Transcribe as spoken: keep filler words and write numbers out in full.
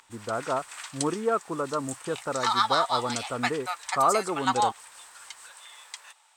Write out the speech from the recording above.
ಇದ್ದಾಗ ಮೊರಿಯಾ ಕುಲದ ಮುಖ್ಯಸ್ಥರಾಗಿದ್ದ ಅವನ ತಂದೆ ಕಾಳಗವೊಂದರ